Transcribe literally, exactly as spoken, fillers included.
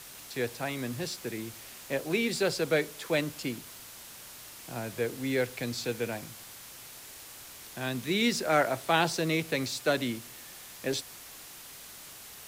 to a time in history, it leaves us about twenty uh, that we are considering. And these are a fascinating study. It's